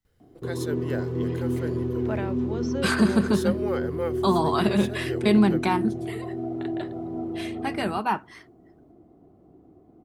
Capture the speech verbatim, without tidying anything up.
Паровозы, горы. โอ้โหเป็นเหมือนกันถ้าเกิดว่าแบบ